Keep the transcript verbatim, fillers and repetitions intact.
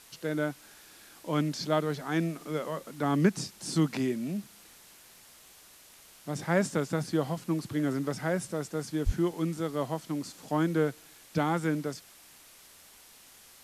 Stelle und lade euch ein, da mitzugehen. Was heißt das, dass wir Hoffnungsbringer sind? Was heißt das, dass wir für unsere Hoffnungsfreunde da sind, dass